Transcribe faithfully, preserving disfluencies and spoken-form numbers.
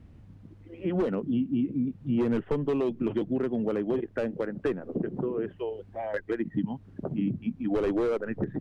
Y bueno, y, y, y en el fondo lo, lo que ocurre con Gualeguay está en cuarentena, ¿no es cierto? Eso está clarísimo, y, y, y Gualeguay va a tener que